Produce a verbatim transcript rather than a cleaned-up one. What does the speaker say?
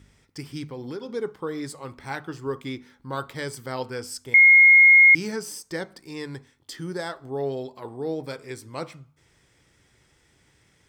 to heap a little bit of praise on Packers rookie Marquez Valdes-Scantling. He has stepped in to that role, a role that is much